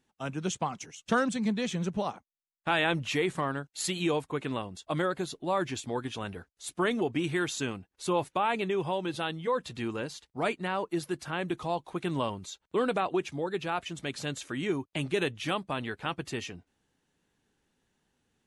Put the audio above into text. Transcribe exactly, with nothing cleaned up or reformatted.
under the sponsors. Terms and conditions apply. Hi, I'm Jay Farner, C E O of Quicken Loans, America's largest mortgage lender. Spring will be here soon, so if buying a new home is on your to-do list, right now is the time to call Quicken Loans. Learn about which mortgage options make sense for you and get a jump on your competition.